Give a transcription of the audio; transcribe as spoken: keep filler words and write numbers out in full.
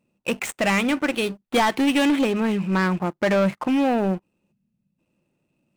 extraño porque ya tú y yo nos leímos el manhwa, pero es como